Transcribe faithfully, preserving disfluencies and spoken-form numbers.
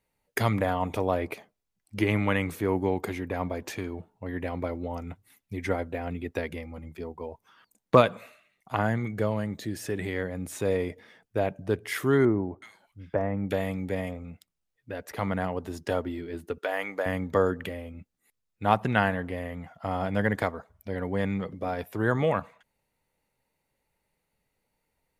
come down to like game-winning field goal because you're down by two or you're down by one. You drive down, you get that game-winning field goal. But I'm going to sit here and say that the true bang, bang, bang that's coming out with this W is the bang, bang Bird gang, not the Niner gang. Uh, and they're going to cover. They're going to win by three or more.